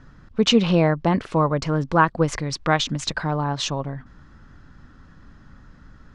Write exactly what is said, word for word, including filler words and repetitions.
Richard Hare bent forward till his black whiskers brushed Mister Carlyle's shoulder.